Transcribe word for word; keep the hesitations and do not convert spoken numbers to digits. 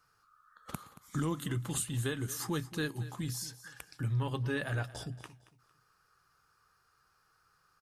L'eau qui le poursuivait le fouettait aux cuisses, le mordait à la croupe.